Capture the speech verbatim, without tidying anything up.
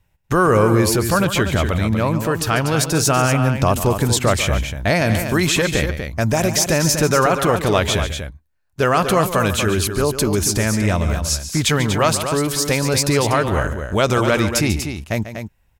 Burrow is a furniture company known for timeless design and thoughtful construction, and free shipping, and that extends to their outdoor collection. Their outdoor furniture is built to withstand the elements, featuring rust-proof stainless steel hardware, weather-ready teak, and